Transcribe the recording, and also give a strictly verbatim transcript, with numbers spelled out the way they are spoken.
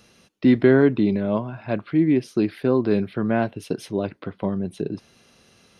DiBerardino had previously filled in for Mathis at select performances.